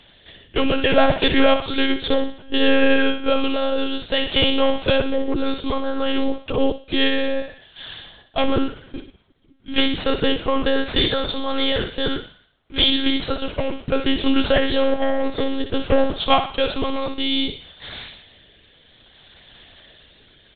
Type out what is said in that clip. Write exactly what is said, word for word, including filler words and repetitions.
Jo men det verkar ju absolut som uh, jag menar, tänka in de fem orden som man ändå har gjort och uh, ja men visa sig från den sidan som man egentligen vill visa sig från, precis som du säger, och ha en sån liten frontsvacka som man hade i